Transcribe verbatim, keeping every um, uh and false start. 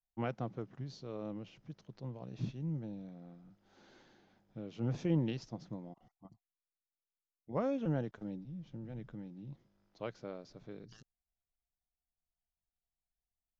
mettre un peu plus. Euh, moi, je suis plus trop temps de voir les films, mais euh, euh, je me fais une liste en ce moment. Ouais, j'aime bien les comédies. J'aime bien les comédies. C'est vrai que ça, ça fait.